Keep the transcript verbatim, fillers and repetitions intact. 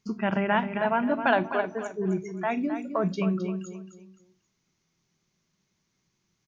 su carrera grabando para cortes publicitarios o jingles.